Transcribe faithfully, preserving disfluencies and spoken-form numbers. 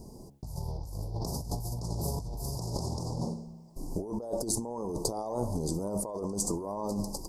We're back this morning with Tyler and his grandfather, Mister Ron.